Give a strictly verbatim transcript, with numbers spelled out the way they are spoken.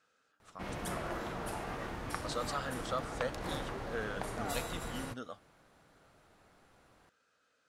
fremstiller. Og så tager han jo så fat i øh, nogle rigtige begivenheder.